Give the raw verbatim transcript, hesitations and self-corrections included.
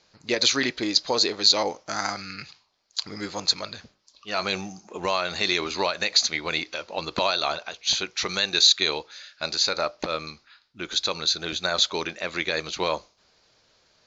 yeah, just really pleased. Positive result. Um, we move on to Monday. Yeah, I mean, Ryan Hillier was right next to me when he uh, on the byline. A tremendous skill, and to set up um, Lucas Tomlinson, who's now scored in every game as well.